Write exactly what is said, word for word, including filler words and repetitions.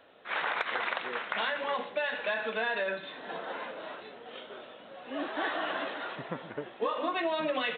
Time well spent, that's what that is. Well, moving along to my